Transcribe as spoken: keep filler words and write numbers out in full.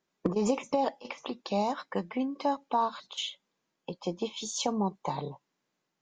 Des experts expliquèrent que Günther Parche était déficient mental.